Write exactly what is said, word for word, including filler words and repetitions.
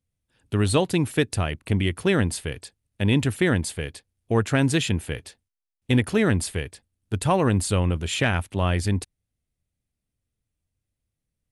The resulting fit type can be a clearance fit, an interference fit, or a transition fit. In a clearance fit, the tolerance zone of the shaft lies in